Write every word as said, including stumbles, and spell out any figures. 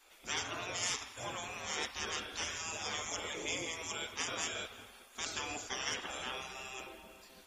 ذرهم يأكلوا ويتمتعوا ويلههم الأمل فسوف يعلمون